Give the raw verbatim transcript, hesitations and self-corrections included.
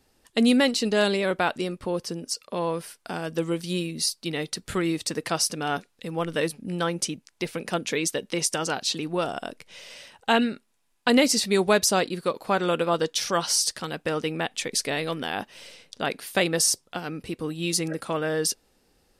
And you mentioned earlier about the importance of uh, the reviews, you know, to prove to the customer in one of those ninety different countries that this does actually work. Um, I noticed from your website you've got quite a lot of other trust kind of building metrics going on there, like famous um, people using the collars.